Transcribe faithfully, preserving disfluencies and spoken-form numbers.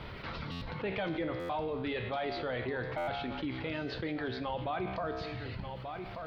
I think I'm going to follow the advice right here. Caution, keep hands, fingers, and all body parts.